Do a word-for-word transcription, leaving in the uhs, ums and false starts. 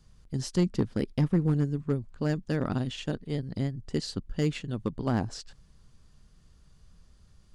Instinctively, everyone in the room clamped their eyes shut in anticipation of a blast.